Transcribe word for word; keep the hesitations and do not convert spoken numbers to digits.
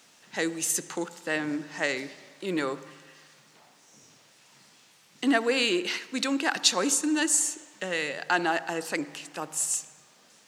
how we support them, how, you know, in a way, we don't get a choice in this, uh, and I, I think that's